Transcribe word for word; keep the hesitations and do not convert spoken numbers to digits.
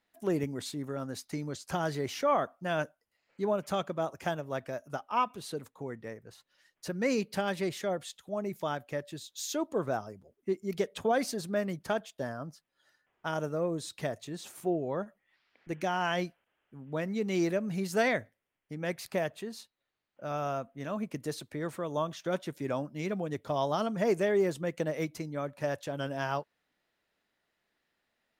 leading receiver on this team was Tajae Sharpe. Now, you want to talk about the kind of like a, the opposite of Corey Davis. To me, Tajae Sharpe's twenty-five catches, super valuable. You get twice as many touchdowns out of those catches. For the guy, when you need him, he's there. He makes catches. Uh, you know, he could disappear for a long stretch if you don't need him. When you call on him, hey, there he is making an eighteen-yard catch on an out.